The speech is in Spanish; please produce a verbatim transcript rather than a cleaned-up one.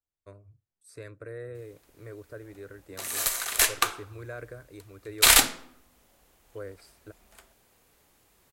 Siempre me gusta dividir el tiempo, porque si es muy larga y es muy tediosa, pues la